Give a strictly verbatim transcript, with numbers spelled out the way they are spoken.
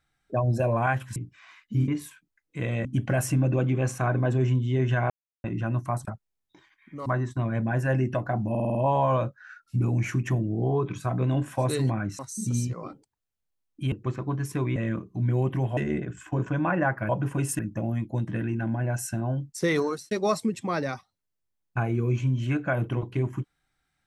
Dá uns elásticos e isso, é, ir para cima do adversário, mas hoje em dia já, já não faço Não mais isso não, é mais ali tocar bola, dou um chute ou um outro, sabe? Eu não forço sei. mais. Nossa E, senhora. e depois que aconteceu isso, é, o meu outro hobby foi, foi malhar, cara. O hobby foi ser, então eu encontrei ali na malhação. Sei, hoje você gosta muito de malhar. Aí hoje em dia, cara, eu troquei o futebol